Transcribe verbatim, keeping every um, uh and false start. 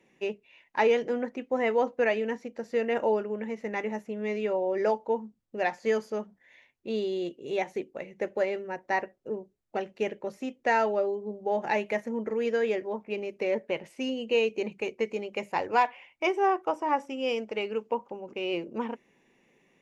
Eh, hay al unos tipos de voz, pero hay unas situaciones o algunos escenarios así medio locos, graciosos, y y así, pues, te pueden matar, uh, cualquier cosita o algún voz ahí que haces un ruido y el boss viene y te persigue y tienes que te tienen que salvar. Esas cosas así entre grupos como que más